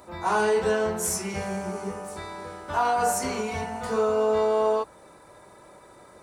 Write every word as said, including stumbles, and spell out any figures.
I don't see it, I see it cold.